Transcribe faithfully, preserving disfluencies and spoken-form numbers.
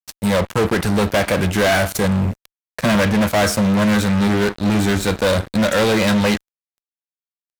you know, appropriate to look back at the draft and kind of identify some winners and losers at the in the early and late